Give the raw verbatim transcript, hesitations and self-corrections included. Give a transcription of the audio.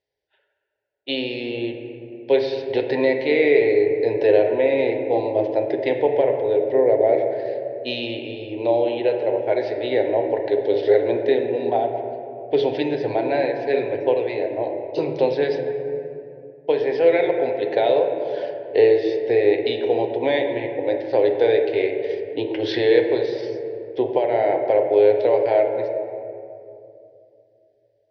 Y pues yo tenía que enterarme con bastante tiempo para poder programar y, y no ir a trabajar ese día, ¿no? Porque pues realmente en un mar, pues un fin de semana es el mejor día, ¿no? Entonces, pues eso era lo complicado. Este, y como tú me, me comentas ahorita de que inclusive pues tú para, para poder trabajar